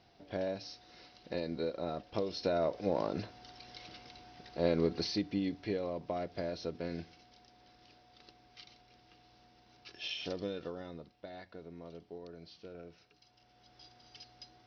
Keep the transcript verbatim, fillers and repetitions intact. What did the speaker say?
pass and the uh, post out one. And with the C P U P L L bypass, I've been shoving it around the back of the motherboard instead of